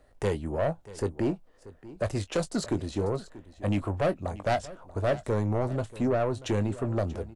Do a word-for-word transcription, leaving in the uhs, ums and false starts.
There you are, said B. That is just as good as yours, and you can write like that without going more than a few hours' journey from London.